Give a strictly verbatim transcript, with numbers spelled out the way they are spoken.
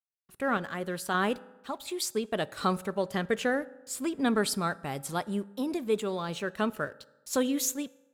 on either side helps you sleep at a comfortable temperature. Sleep Number smart beds let you individualize your comfort, so you sleep